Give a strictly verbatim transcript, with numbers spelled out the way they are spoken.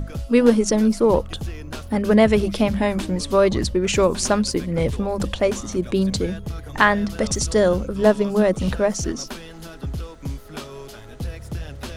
We were his only thought, and whenever he came home from his voyages we were sure of some souvenir from all the places he had been to, and, better still, of loving words and caresses.